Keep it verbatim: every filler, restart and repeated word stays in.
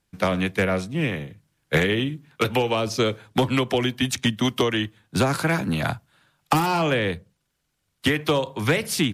momentálne teraz nie. Hej? Lebo vás možno politickí tutori zachránia. Ale tieto veci